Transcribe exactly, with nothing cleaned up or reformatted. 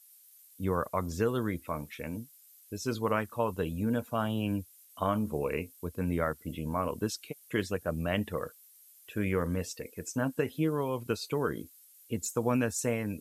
your auxiliary function. This is what I call the unifying envoy within the R P G model. This character is like a mentor to your mystic. It's not the hero of the story. It's the one that's saying,